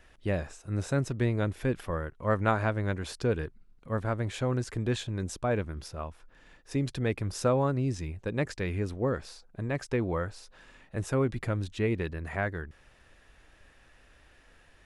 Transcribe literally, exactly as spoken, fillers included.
Yes, and the sense of being unfit for it, or of not having understood it, or of having shown his condition in spite of himself, seems to make him so uneasy that next day he is worse, and next day worse, and so he becomes jaded and haggard.